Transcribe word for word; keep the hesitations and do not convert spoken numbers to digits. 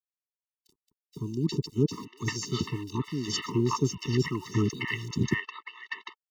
Vermutet wird, dass es sich vom Wappen des Klosters Altenfeld ableitet.